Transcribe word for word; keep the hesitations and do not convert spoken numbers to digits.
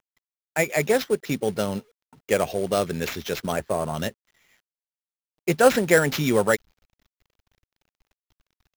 I, I guess what people don't get a hold of, and this is just my thought on it, it doesn't guarantee you a right